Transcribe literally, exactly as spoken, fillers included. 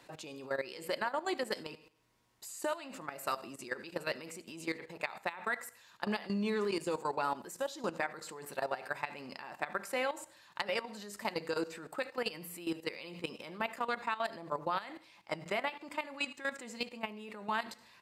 of January is that not only does it make sewing for myself easier because that makes it easier to pick out fabrics, I'm not nearly as overwhelmed, especially when fabric stores that I like are having uh, fabric sales. I'm able to just kind of go through quickly and see if there's anything in my color palette, number one, and then I can kind of weed through if there's anything I need or want.